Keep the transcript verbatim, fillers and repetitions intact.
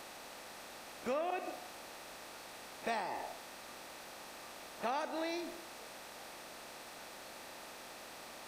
good, bad, godly,